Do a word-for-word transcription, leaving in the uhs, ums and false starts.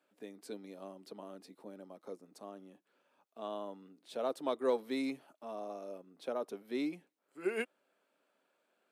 thing to me, um, to my auntie Quinn and my cousin Tanya. Um, shout out to my girl V. Um, shout out to V. V.